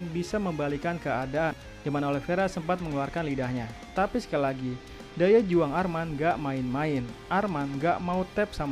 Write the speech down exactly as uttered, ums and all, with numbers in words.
bisa membalikan keadaan, di mana Oliveira sempat mengeluarkan lidahnya. Tapi sekali lagi, daya juang Arman gak main-main. Arman gak mau tap sama